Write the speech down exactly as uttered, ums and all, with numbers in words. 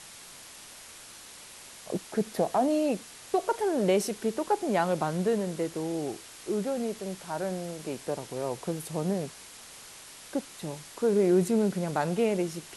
어, 그쵸. 아니, 똑같은 레시피, 똑같은 양을 만드는데도 의견이 좀 다른 게 있더라고요. 그래서 저는, 그쵸. 그래서 요즘은 그냥 만 개의 레시피